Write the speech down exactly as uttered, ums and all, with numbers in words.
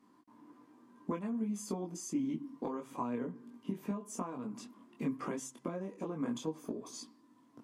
Whenever he saw the sea or a fire, he felt silent, impressed by the elemental force.